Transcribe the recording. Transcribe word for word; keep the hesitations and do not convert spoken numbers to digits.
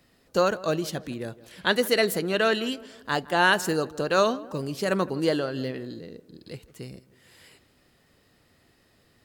Doctor Oli Shapiro. Antes era el señor Oli, acá se doctoró con Guillermo, que un día lo... Le, le, este,